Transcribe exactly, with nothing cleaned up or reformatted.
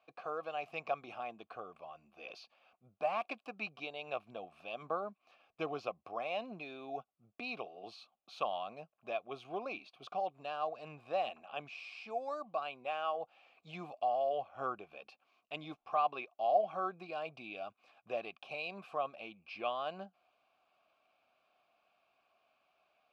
the curve, and I think I'm behind the curve on this. Back at the beginning of November, there was a brand new Beatles song that was released. It was called Now and Then. I'm sure by now you've all heard of it. And you've probably all heard the idea that it came from a John